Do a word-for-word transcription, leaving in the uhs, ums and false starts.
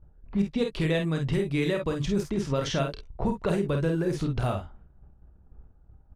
कित्येक खेड्यांमध्ये गेल्या पंचवीस तीस वर्षात खूप काही बदललंय सुद्धा.